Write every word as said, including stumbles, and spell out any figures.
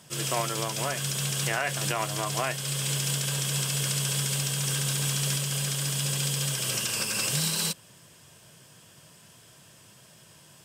They're going the wrong way. Yeah, I'm going the wrong way.